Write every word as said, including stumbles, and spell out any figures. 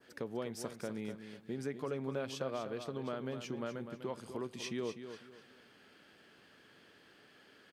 קבוע עם שחקנים, ואם זה כל האימוני השערה, ויש לנו מאמן שהוא מאמן פיתוח יכולות אישיות,